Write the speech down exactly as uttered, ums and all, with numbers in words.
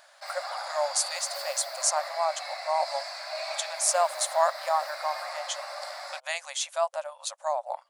A crippled girl is face to face with a psychological problem, which in itself is far beyond her comprehension, but vaguely she felt that it was a problem.